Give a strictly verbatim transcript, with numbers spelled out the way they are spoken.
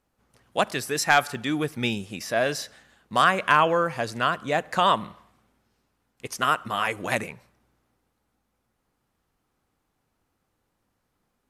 "What does this have to do with me?" he says. "My hour has not yet come. It's not my wedding."